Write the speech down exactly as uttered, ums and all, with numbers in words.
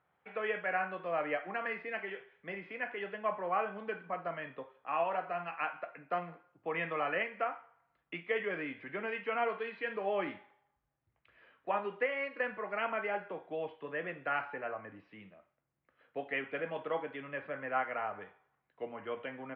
Estoy esperando todavía. Una medicina que yo, medicinas que yo tengo aprobado en un departamento, ahora están, a, están poniéndola lenta. ¿Y qué yo he dicho? Yo no he dicho nada, lo estoy diciendo hoy. Cuando usted entra en programas de alto costo, deben dársela a la medicina. Porque usted demostró que tiene una enfermedad grave. Como yo tengo una